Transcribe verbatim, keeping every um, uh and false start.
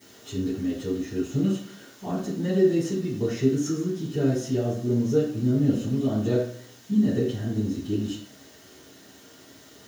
çindirmeye çalışıyorsunuz. Artık neredeyse bir başarısızlık hikayesi yazdığınıza inanıyorsunuz ancak yine de kendinizi geliş